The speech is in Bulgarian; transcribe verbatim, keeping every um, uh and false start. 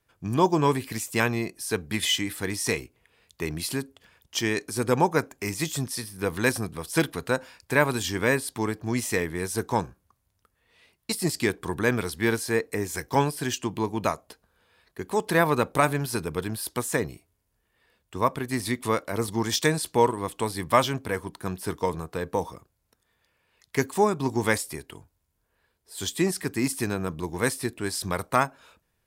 Много нови християни са бивши фарисеи. Те мислят, че за да могат езичниците да влезнат в църквата, трябва да живеят според Моисеевия закон. Истинският проблем, разбира се, е закон срещу благодат. Какво трябва да правим, за да бъдем спасени? Това предизвиква разгорещен спор в този важен преход към църковната епоха. Какво е благовестието? Същинската истина на благовестието е смъртта,